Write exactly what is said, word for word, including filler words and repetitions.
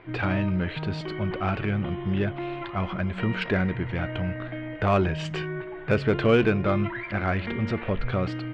teilen möchtest und Adrian und mir auch eine fünf Sterne Bewertung dalässt. Das wäre toll, denn dann erreicht unser Podcast